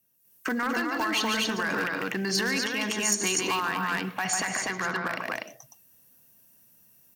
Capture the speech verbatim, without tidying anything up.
For northern portions of the road, the Missouri-Kansas state line bisects the roadway.